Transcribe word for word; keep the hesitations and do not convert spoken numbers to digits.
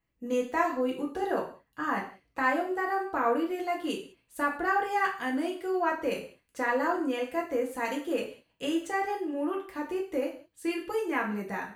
ᱱᱮᱛᱟ ᱦᱩᱭ ᱩᱛᱟᱹᱨᱚᱜ ᱟᱨ ᱛᱟᱭᱚᱢ ᱫᱟᱨᱟᱢ ᱯᱟᱹᱣᱲᱤ ᱨᱮ ᱞᱟᱹᱜᱤᱫ ᱥᱟᱯᱲᱟᱣ ᱨᱮᱭᱟᱜ ᱟᱹᱱᱟᱹᱭᱠᱟᱹᱣ ᱟᱛᱮ ᱪᱟᱞᱟᱣ ᱧᱮᱞ ᱠᱟᱛᱮ ᱥᱟᱹᱨᱤᱜᱮ ᱮᱭᱤᱪ ᱟᱨ ᱨᱮᱱ ᱢᱩᱲᱩᱫ ᱠᱷᱟᱹᱛᱤᱨ ᱛᱮ ᱥᱤᱨᱯᱟᱹᱭ ᱧᱟᱢ ᱞᱮᱫᱟ ᱾